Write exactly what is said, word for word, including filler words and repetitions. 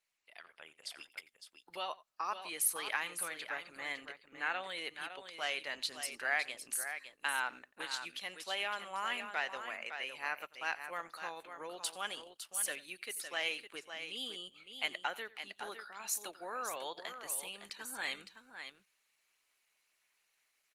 everybody this week. This week. Well, obviously, well, obviously I'm going to recommend, going to recommend not only that people play Dungeons and Dragons, Dragons um, which um, you can which play you online, can play by the way. By they the have way. a platform have a called Roll twenty, so you could so play, you could with, play me with me and other people, and other across, people the across the world at the same, at time. The same time.